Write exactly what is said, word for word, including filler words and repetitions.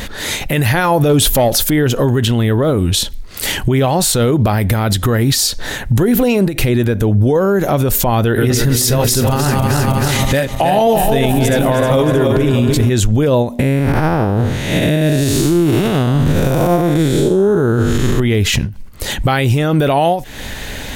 and how those false fears originally arose. We also, by God's grace, briefly indicated that the Word of the Father is Himself divine, that all things that are owed their being to His will and creation. By Him that all